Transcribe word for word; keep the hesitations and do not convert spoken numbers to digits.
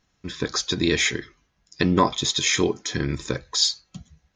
fix to the issue, and not just a short-term fix.